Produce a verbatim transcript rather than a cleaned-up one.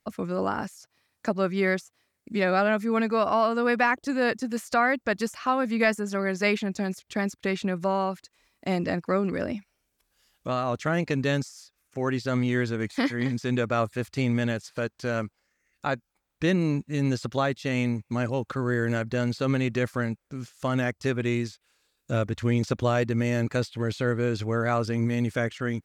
over the last couple of years. You know, I don't know if you want to go all the way back to the to the start, but just how have you guys as an organization in terms of transportation evolved and, and grown, really? Well, I'll try and condense forty-some years of experience into about fifteen minutes, but um, I've been in the supply chain my whole career, and I've done so many different fun activities uh, between supply, demand, customer service, warehousing, manufacturing.